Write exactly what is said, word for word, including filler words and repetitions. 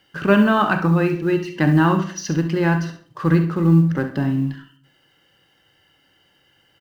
Cryno a gyhoeddwyd gan Nawdd Sefydliad Cwricwlwm Prydain.